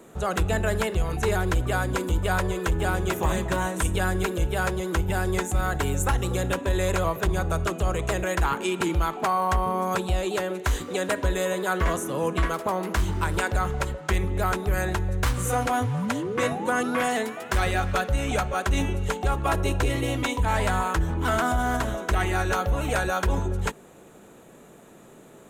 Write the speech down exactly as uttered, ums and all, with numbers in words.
Sorry, can't run any on the any young, any young, any young, any young, any young, any young, Sadi, Sadi, and the Pelero of your Tatori can read a Edi Mapo, yeah, yeah, the Pelero and your loss, Odi Mapom, Anyaga, Ben Ganuel, someone, Ben Ganuel, Kaya Pati, your Pati, your Pati killing me higher, ah, Kaya Labu, Yalabu.